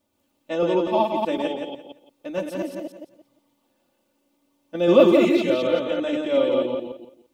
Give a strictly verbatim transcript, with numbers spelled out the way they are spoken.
and a little coffee table, and that's it. And they look at each other and they go,